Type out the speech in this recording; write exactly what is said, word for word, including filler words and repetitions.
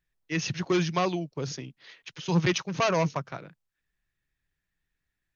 Esse tipo de coisa de maluco, assim. Tipo, sorvete com farofa, cara.